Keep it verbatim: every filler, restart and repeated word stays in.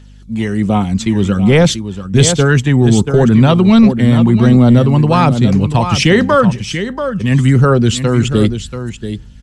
Gary Vines. He was our guest this Thursday. We'll record another one, and we bring another one of the wives in. We'll talk to Sherry Burgess and interview her this Thursday.